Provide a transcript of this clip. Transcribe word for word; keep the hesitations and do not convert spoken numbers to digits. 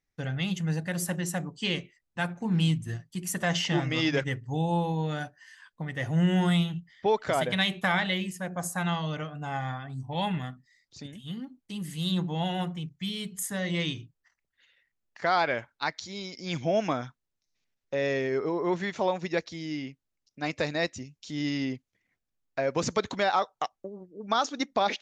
futuramente, mas eu quero saber, sabe o quê? Da comida. O que que você tá achando? A Comida. comida é boa? A comida é ruim? Pô, Eu sei que cara, na Itália aí você vai passar na, Euro- na- em Roma e sim. tem, tem vinho bom, tem pizza, e aí? Cara, aqui em Roma, é, eu, eu ouvi falar um vídeo aqui na internet que é, você pode comer a- a- o, o máximo de pasta